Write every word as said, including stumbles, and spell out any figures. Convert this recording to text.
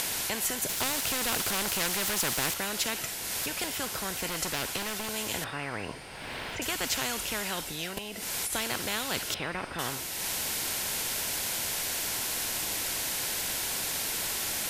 And since all Care dot com caregivers are background checked, you can feel confident about interviewing and hiring. To get the child care help you need, sign up now at Care dot com.